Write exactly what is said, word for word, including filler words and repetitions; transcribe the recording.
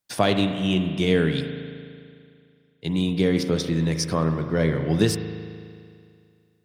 fighting Ian Gary. And Ian Gary's supposed to be the next Conor McGregor. Well, this